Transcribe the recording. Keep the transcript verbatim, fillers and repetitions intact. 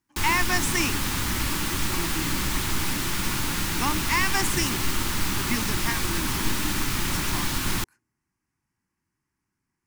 ever seen. Don't ever seen build a family.